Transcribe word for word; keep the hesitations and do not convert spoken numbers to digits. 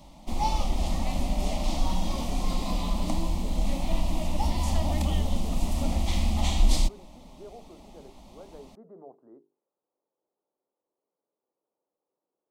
Zéro Covid avec Suez a été démantelé.